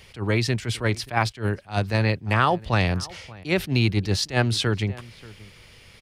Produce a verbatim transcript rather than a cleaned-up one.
to raise interest rates faster uh, than it now plans, if needed, to stem surging